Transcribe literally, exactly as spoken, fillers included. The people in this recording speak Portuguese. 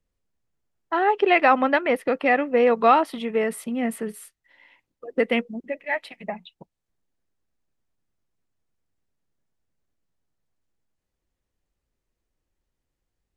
Ah, que legal, manda mesmo, que eu quero ver. Eu gosto de ver assim essas. Você tem muita criatividade.